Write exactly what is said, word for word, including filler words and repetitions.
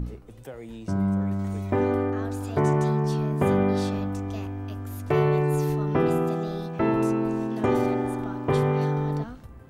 it, it very easily, very quickly. I would say to teachers that you should get experience from Mister Lee and no offence, but try harder.